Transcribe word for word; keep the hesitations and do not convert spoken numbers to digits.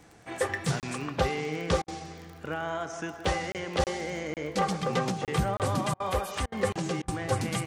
अंधेरे रास्ते में मुझे रोशनी सी मिले।